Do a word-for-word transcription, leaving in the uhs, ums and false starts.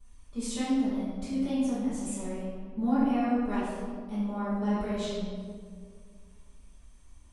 To strengthen it, two things are necessary: more air or breath, and more vibration.